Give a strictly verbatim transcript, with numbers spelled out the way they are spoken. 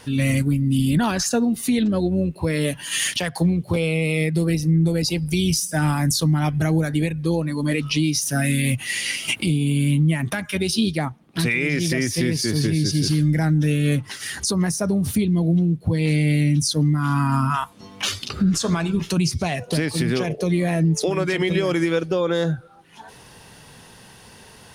quindi no, è stato un film comunque, cioè comunque dove, dove si è vista insomma la bravura di Verdone come regista e, e niente, anche De Sica. Sì, sì, sì, sì, sì, sì, sì, un grande, insomma è stato un film comunque insomma insomma di tutto rispetto, sì, ecco, sì, un certo livello, uno dei certo migliori livello. Di Verdone?